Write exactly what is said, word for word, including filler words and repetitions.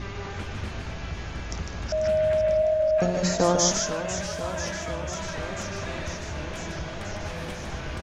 Несешь.